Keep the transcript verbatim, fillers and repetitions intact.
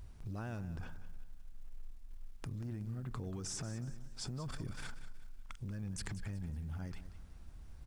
Land. The leading article was signed Zinoviev, Lenin's companion in hiding.